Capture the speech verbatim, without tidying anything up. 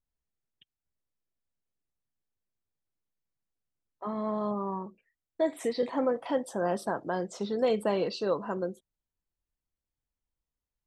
哦，那其实他们看起来散漫，其实内在也是有他们